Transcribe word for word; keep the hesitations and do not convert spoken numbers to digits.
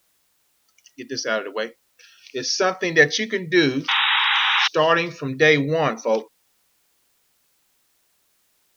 Get this out of the way. It's something that you can do starting from day one, folks.